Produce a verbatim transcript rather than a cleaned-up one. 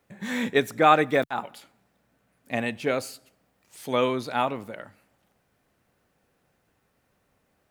It's got to get out. And it just flows out of there.